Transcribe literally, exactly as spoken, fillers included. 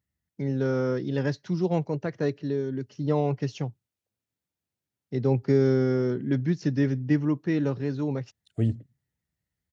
Il, heu, il reste toujours en contact avec le le client en question et donc heu, le but, c'est de développer leur réseau au maxi Oui.